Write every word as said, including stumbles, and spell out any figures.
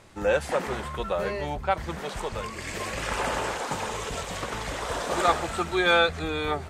Lesa to nie szkoda, jak był karton to szkoda. Która potrzebuje... Yy...